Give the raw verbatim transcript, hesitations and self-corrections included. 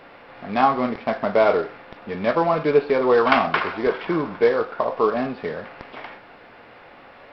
I'm now going to connect my battery. You never want to do this the other way around because you've got two bare copper ends here.